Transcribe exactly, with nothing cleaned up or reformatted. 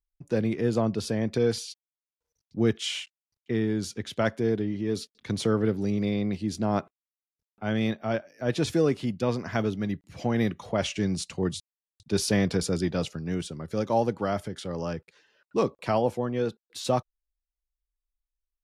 than he is on DeSantis, which is expected. He is conservative leaning. He's not, I mean, I, I just feel like he doesn't have as many pointed questions towards DeSantis as he does for Newsom. I feel like all the graphics are like, look, California sucks